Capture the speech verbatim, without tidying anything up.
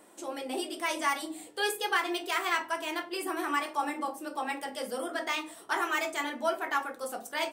show में नहीं दिखाई जा रही, तो इसके बारे में क्या है आपका कहना, प्लीज हमें हमारे कमेंट बॉक्स में कमेंट करके जरूर बताएं और हमारे चैनल बोल फटाफट को सब्सक्राइब